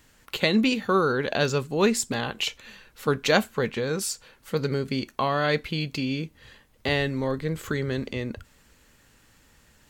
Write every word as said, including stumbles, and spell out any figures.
can be heard as a voice match for Jeff Bridges for the movie R I P D and Morgan Freeman in